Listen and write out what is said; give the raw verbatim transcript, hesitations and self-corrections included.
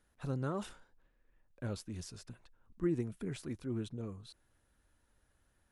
Had enough? Asked the assistant, breathing fiercely through his nose.